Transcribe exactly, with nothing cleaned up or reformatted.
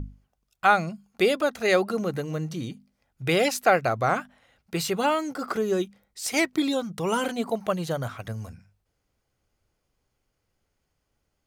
आं बे बाथ्रायाव गोमोदोंमोन दि बे स्टार्टआपआ बेसेबां गोख्रैयै से बिलियन डलारनि कम्पानि जानो हादोंमोन।